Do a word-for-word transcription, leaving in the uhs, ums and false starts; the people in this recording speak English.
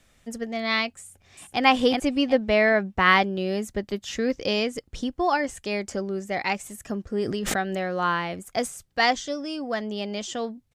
with an ex. And I hate to be the bearer of bad news, but the truth is people are scared to lose their exes completely from their lives, especially when the initial